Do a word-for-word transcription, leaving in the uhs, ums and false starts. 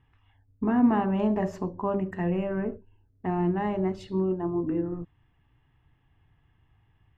Mama ameenda sokoni Kalerwe na wanaye Nashimu na Mubiru.